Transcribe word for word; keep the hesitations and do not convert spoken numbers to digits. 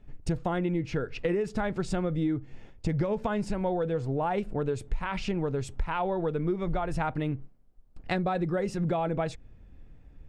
to find a new church. It is time for some of you to go find somewhere where there's life, where there's passion, where there's power, where the move of God is happening. And by the grace of God and by